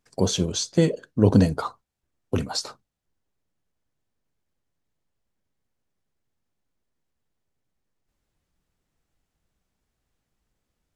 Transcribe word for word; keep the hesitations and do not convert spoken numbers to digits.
引っ越しをしてろくねんかんおりました。